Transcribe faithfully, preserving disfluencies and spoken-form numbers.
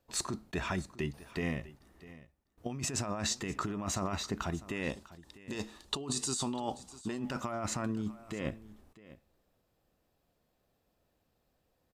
作って入っていって、お店探して車探して借りて、で当日そのレンタカー屋さんに行って